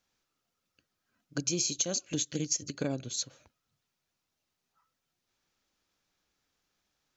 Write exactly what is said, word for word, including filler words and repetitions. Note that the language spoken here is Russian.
где сейчас плюс тридцать градусов